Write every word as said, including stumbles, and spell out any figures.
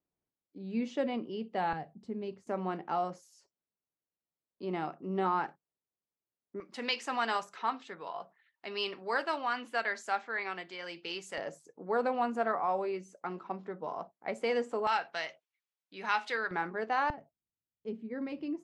you shouldn't eat that to make someone else, you know, not to make someone else comfortable. I mean, we're the ones that are suffering on a daily basis. We're the ones that are always uncomfortable. I say this a lot, but you have to remember that if you're making